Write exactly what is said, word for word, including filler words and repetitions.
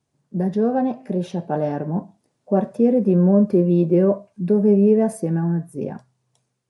Da giovane cresce a Palermo, quartiere di Montevideo dove vive assieme a una zia.